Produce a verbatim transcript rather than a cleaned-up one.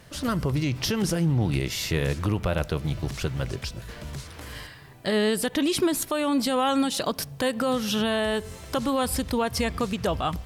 Proszę nam powiedzieć, czym zajmuje się Grupa Ratowników Przedmedycznych? Zaczęliśmy swoją działalność od tego, że to była sytuacja covidowa.